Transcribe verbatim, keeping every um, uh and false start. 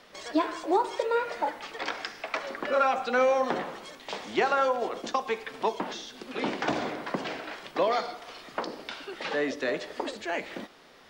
Yeah, what's the matter? Good afternoon. Yellow topic books, please. Laura, today's date. Mister Drake.